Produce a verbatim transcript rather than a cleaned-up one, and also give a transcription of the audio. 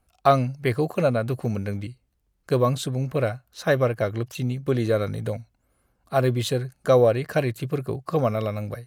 आं बेखौ खोनाना दुखु मोनदों दि गोबां सुबुंफोरा साइबार गाग्लोबथिनि बोलि जानानै दं आरो बिसोर गावारि खारिथिफोरखौ खोमाना लानांबाय।